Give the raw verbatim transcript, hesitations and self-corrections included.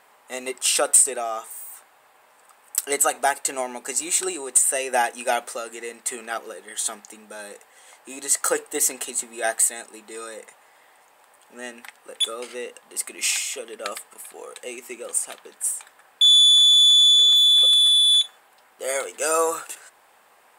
and it shuts it off. It's like back to normal, because usually it would say that you gotta plug it into an outlet or something, but you just click this in case if you accidentally do it. And then let go of it. I'm just gonna shut it off before anything else happens. There we go.